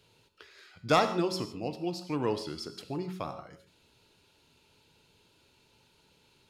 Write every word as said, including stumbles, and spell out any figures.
Diagnosed with multiple sclerosis at twenty-five,